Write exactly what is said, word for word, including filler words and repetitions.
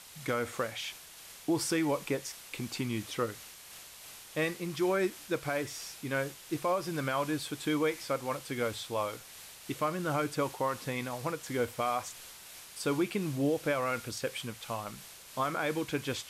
go fresh. We'll see what gets continued through. And enjoy the pace. You know, if I was in the Maldives for two weeks, I'd want it to go slow. If I'm in the hotel quarantine, I want it to go fast. So we can warp our own perception of time. I'm able to just